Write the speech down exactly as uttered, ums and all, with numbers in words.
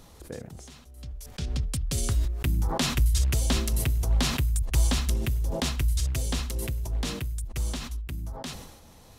experience.